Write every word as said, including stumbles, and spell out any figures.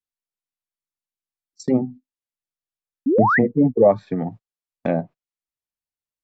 Sim, tem sempre um próximo. É.